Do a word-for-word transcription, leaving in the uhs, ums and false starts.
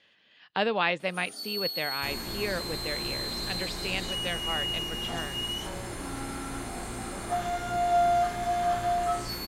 Otherwise, they might see with their eyes, hear with their ears, understand with their heart, and return.